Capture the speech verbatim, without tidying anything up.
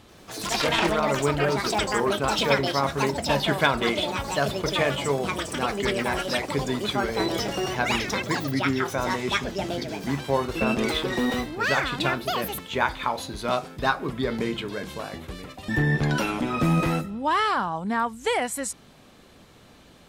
Especially around the windows, if the door's not shutting properly, that's your foundation. That's potential not good, and that, that could lead to a, having to completely redo your foundation, re-pour the foundation. There's actually times that they have to jack houses up. That would be a major red flag for me. Wow, now this is